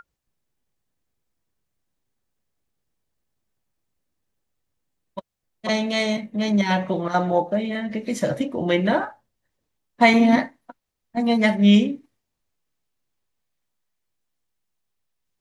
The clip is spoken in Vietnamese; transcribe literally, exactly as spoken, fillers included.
nghe nghe nghe nhạc cũng là một cái cái cái sở thích của mình đó. Hay á. Hay nghe nhạc gì?